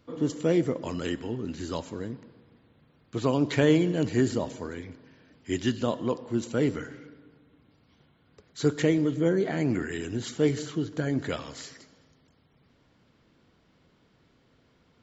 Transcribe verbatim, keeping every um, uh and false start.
with favour on Abel and his offering, but on Cain and his offering he did not look with favour. So Cain was very angry, and his face was downcast.